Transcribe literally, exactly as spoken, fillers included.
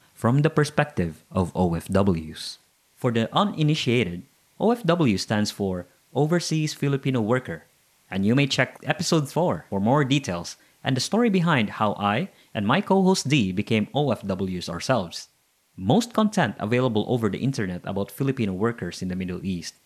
from the perspective of O F Ws. For the uninitiated, O F W stands for Overseas Filipino Worker, and you may check episode four for more details and the story behind how I and my co-host D became O F Ws ourselves. Most content available over the internet about Filipino workers in the Middle East